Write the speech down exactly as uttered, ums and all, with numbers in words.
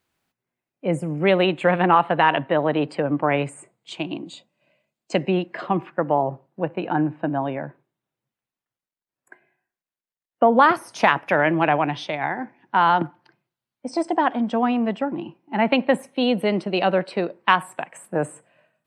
is really driven off of that ability to embrace change, to be comfortable with the unfamiliar. The last chapter in what I want to share um, is just about enjoying the journey. And I think this feeds into the other two aspects, this